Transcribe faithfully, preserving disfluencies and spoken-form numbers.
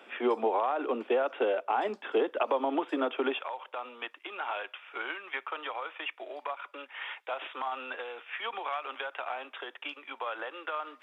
für Moral und Werte eintritt, aber man muss sie natürlich auch dann mit Inhalt füllen. Wir können ja häufig beobachten, dass man äh, für Moral und Werte eintritt gegenüber Ländern,